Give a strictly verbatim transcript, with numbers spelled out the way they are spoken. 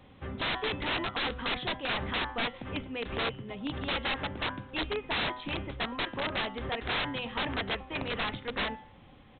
जाति धर्म और भाषा के आधार पर इसमें भेद नहीं किया जा सकता। इसी साल छह सितंबर को राज्य सरकार ने हर मदरसे में राष्ट्रगान